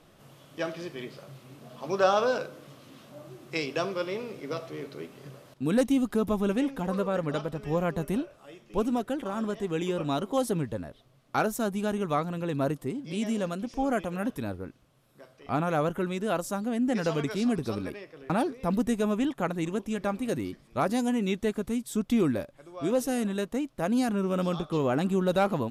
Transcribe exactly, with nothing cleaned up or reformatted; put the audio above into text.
යම්කිසි පිරිසක් හමුදාව ඒ ඉඩම් වලින් ඉවත් විය යුතුයි කියලා. முல்லைத்தீவு கேப்பவலவில் கடந்த வாரம் இடம்பெற்ற போராட்டத்தில் பொதுமக்கள் ராணுவத்தை வெளியேறுமாறு கோஷமிட்டனர். அரசு அதிகாரிகள் வாகனங்களை மறித்து வீதியில் வந்து போராட்டம் நடத்தினார்கள். ஆனால் அவர்கள் மீது அரசாங்கம் எந்த நடவடிக்கையும் எடுக்கவில்லை. ஆனால் தம்புத்தேகமவில் கடந்த இருபத்தி எட்டாம் தேதி ராஜாங்கனி நீர்த்தேக்கத்தை சுற்றியுள்ள விவசாய நிலத்தை தனியார் நிறுவனம் ஒன்றுக்கு வழங்கியுள்ளதாகவும்